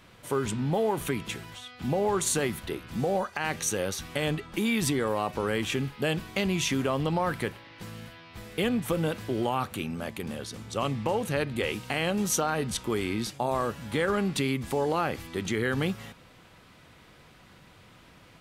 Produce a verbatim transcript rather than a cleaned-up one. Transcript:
offers more features, more safety, more access, and easier operation than any chute on the market. Infinite locking mechanisms on both headgate and side squeeze are guaranteed for life. Did you hear me?